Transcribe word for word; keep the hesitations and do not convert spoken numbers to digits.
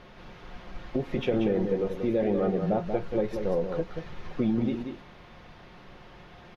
Ufficialmente lo stile rimane Butterfly Stroke, quindi